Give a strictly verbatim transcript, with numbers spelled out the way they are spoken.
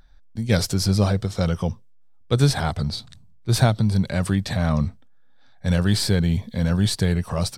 Yes, this is a hypothetical, but this happens. This happens in every town and every city and every state across